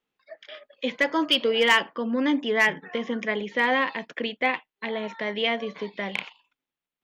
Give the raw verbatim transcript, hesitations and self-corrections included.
Está constituida como una entidad descentralizada adscrita a la Alcaldía Distrital.